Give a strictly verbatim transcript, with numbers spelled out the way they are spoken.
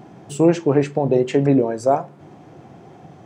correspondente a milhões a